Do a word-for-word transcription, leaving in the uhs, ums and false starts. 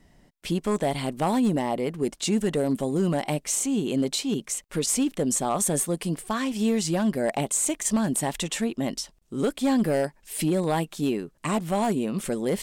People that had volume added with Juvederm Voluma X C in the cheeks perceived themselves as looking five years younger at six months after treatment. Look younger, feel like you. Add volume for lift